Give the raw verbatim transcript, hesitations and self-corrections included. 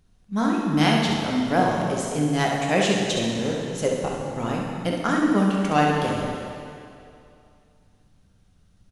My magic umbrella is in that treasure chamber, said Button-Bright, and I'm going to try to get it.